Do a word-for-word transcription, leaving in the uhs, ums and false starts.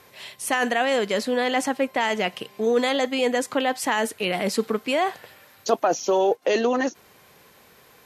Sandra Bedoya es una de las afectadas, ya que una de las viviendas colapsadas era de su propiedad. Eso pasó el lunes.